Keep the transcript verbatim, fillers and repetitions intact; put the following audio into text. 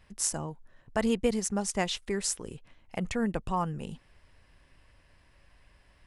so, but he bit his mustache fiercely and turned upon me.